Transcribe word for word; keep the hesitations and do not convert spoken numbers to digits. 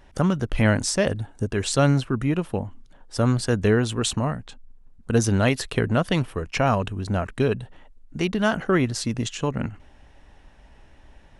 Some of the parents said that their sons were beautiful. Some said theirs were smart. But as the knights cared nothing for a child who was not good, they did not hurry to see these children.